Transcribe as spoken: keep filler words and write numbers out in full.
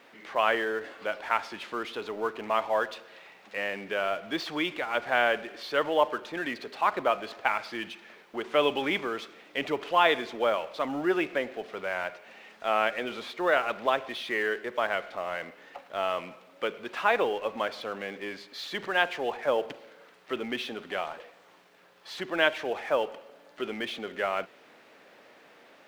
prior that passage first does a work in my heart. And uh, this week I've had several opportunities to talk about this passage with fellow believers and to apply it as well. So I'm really thankful for that. Uh, and there's a story I'd like to share if I have time. Um, but the title of my sermon is Supernatural Help for the Mission of God. Supernatural Help for the Mission of God.